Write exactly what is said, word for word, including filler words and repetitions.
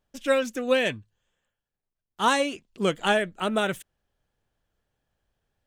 Astros to win. I look. I I'm not a